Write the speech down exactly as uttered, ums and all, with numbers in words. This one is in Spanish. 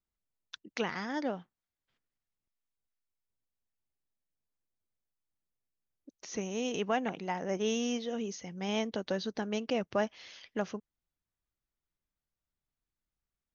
Claro, sí, y bueno, y ladrillos y cemento, todo eso también que después lo fuimos.